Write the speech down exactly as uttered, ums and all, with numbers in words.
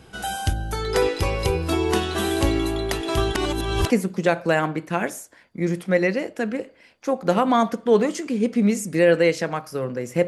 Herkesi kucaklayan bir tarz yürütmeleri tabii çok daha mantıklı oluyor. Çünkü hepimiz bir arada yaşamak zorundayız. Hep